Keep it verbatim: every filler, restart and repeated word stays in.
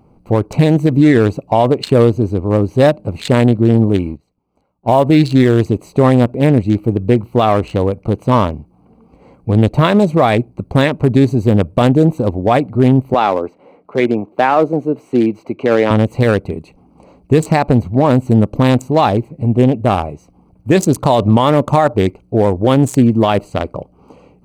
For tens of years, all it shows is a rosette of shiny green leaves. All these years, it's storing up energy for the big flower show it puts on. When the time is right, the plant produces an abundance of white-green flowers, creating thousands of seeds to carry on its heritage. This happens once in the plant's life, and then it dies. This is called monocarpic, or one-seed life cycle.